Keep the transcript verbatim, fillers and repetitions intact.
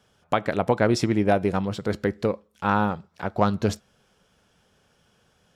la poca visibilidad, digamos, respecto a, a cuánto es